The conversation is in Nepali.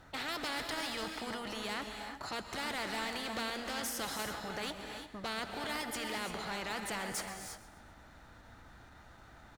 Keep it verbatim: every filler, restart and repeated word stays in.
यहाँबाट यो पुरुलिया, खत्रा र रानीबान्ध सहर हुँदै बाँकुरा जिल्ला भएर जान्छ।